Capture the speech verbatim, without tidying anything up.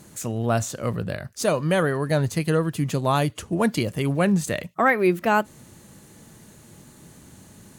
It's less over there. So, Mary, we're going to take it over to July twentieth, a Wednesday. All right, we've got